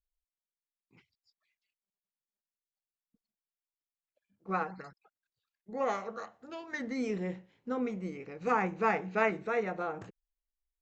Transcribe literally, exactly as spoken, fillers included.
Guarda, guarda, non mi dire, non mi dire, vai, vai, vai, vai avanti.